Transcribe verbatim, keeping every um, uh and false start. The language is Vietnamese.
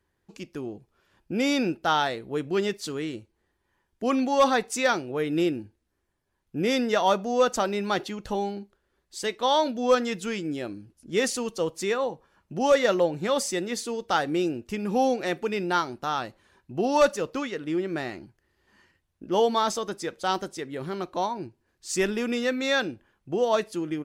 kỳ tu nín tài với bùa nhất chuối bùn bùa hai chiang với nín nín ya oi bùa cho nín mà chịu thông sẽ con bùa như duy nhiệm Giêsu châu chiếu bùa ya lồng hiếu xiên Giêsu tài mình thiên hung em bùn nín nàng tài bùa chiều tu ya liu như mèng lô ma sau ta chẹp trang ta chẹp nhiều hang nó con xiên liu ní như miên bùa oi chủ liu